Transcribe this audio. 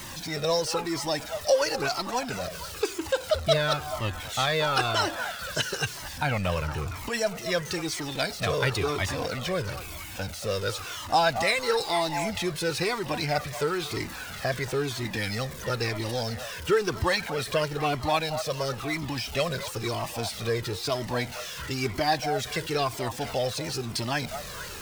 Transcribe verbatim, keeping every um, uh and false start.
And then all of a sudden he's like, oh, wait a minute, I'm going to that. Yeah, look, I, uh, I don't know what I'm doing. But you have, you have tickets for the night? No, so, I do, uh, I do. So enjoy that. That's, uh, that's, uh, Daniel on YouTube says, hey, everybody, happy Thursday. Happy Thursday, Daniel. Glad to have you along. During the break, I was talking about, I brought in some uh, Green Bush Donuts for the office today to celebrate the Badgers kicking off their football season tonight.